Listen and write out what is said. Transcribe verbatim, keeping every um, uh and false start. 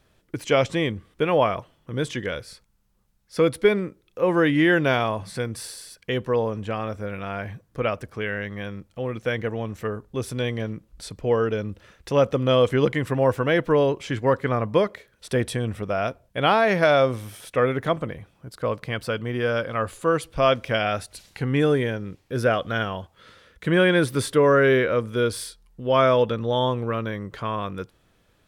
It's Josh Dean. Been a while. I missed you guys. So it's been over a year now since April and Jonathan and I put out The Clearing, and I wanted to thank everyone for listening and support, and to let them know if you're looking for more from April, she's working on a book. Stay tuned for that. And I have started a company. It's called Campside Media, and our first podcast, Chameleon, is out now. Chameleon is the story of this wild and long-running con that